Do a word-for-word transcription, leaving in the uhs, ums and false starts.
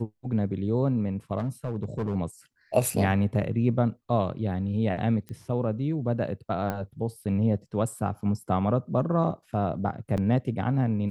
نابليون من فرنسا ودخوله مصر. اصلا يعني تقريبا اه يعني هي قامت الثورة دي وبدأت بقى تبص ان هي تتوسع في مستعمرات بره، فكان ناتج عنها ان